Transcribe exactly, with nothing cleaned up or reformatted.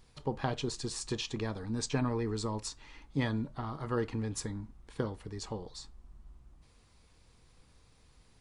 multiple patches to stitch together, and this generally results in uh, a very convincing fill for these holes.